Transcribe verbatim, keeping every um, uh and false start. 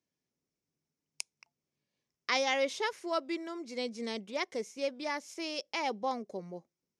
Ayarehwɛfoɔ binom gyinagyina dua kɛseɛ bi ase rebɔ nkɔmmɔ.